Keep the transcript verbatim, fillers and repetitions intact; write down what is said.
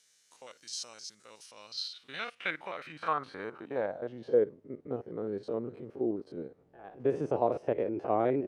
quite this size in Belfast. We have played quite a few times here, but yeah, as you said, n- nothing like this, so I'm looking forward to it. Uh, this is the hottest ticket in town.